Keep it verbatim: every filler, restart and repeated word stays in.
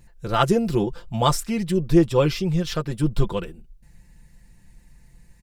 রাজেন্দ্র মাস্কির যুদ্ধে জয় সিংহের সাথে যুদ্ধ করেন।